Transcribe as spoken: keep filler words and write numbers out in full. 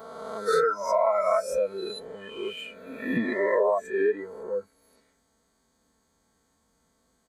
I said it, which you watch the video for.